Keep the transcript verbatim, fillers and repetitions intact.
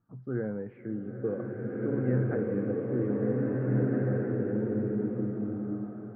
自认为是一个中间派别的自由民主